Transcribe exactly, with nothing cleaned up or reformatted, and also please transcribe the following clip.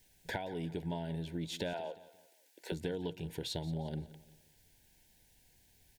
colleague of mine has reached out because they're looking for someone